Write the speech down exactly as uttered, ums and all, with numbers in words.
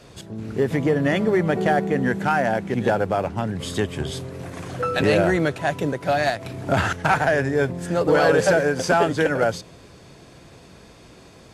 If you get an angry macaque in your kayak, you got about a hundred stitches. An yeah. angry macaque in the kayak. It's not the well, it, it sounds interesting.